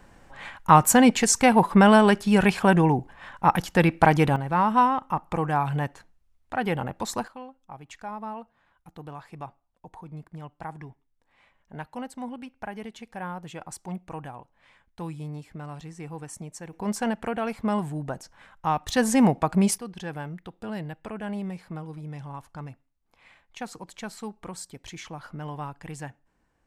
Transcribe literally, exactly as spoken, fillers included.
A ceny českého chmele letí rychle dolů. A ať tedy praděda neváhá a prodá hned. Praděda neposlechl a vyčkával a to byla chyba. Obchodník měl pravdu. Nakonec mohl být pradědeček rád, že aspoň prodal. To jiní chmelaři z jeho vesnice dokonce neprodali chmel vůbec a přes zimu pak místo dřevem topili neprodanými chmelovými hlávkami. Čas od času prostě přišla chmelová krize.